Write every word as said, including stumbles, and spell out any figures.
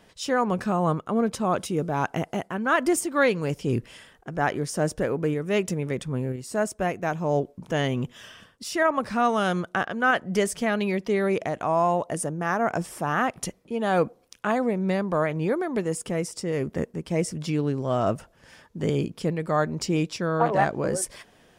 Cheryl McCollum, I want to talk to you about, I'm not disagreeing with you about your suspect will be your victim, your victim will be your suspect, that whole thing. Cheryl McCollum, I'm not discounting your theory at all. As a matter of fact, you know, I remember, and you remember this case too, the, the case of Julie Love, the kindergarten teacher oh, that was,